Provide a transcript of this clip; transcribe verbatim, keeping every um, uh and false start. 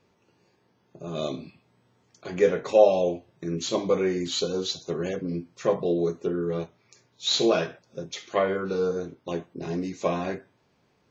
um, I get a call and somebody says that they're having trouble with their uh, select. That's prior to like ninety-five.